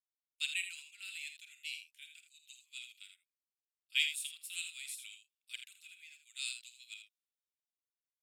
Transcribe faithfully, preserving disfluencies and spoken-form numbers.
పన్నెండు అంగుళాల ఎత్తు నుండి క్రిందకు దూకగలుగుతారు. ఐదు సంవత్సరాల వయసులో అడ్డంకుల మీద కూడా దూకగలరు.